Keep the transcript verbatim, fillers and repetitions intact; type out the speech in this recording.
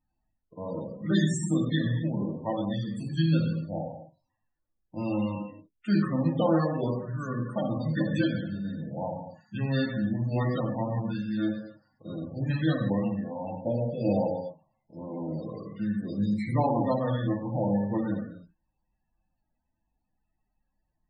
呃类似的店铺的它的那些租金的情况。嗯，这可能当然我只是看的挺表面的这些内容啊，因为比如说像他们这些呃供应链管理啊，包括呃这个你提到的刚才那个很好的观点。